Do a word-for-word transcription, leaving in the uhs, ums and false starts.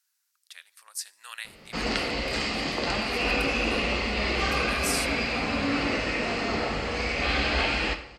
cioè l'informazione non è indipendente.